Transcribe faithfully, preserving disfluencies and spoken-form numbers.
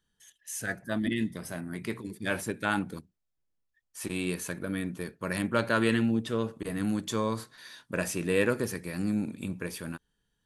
Exactamente, o sea, no hay que confiarse tanto. Sí, exactamente. Por ejemplo, acá vienen muchos, vienen muchos brasileros que se quedan im- impresionados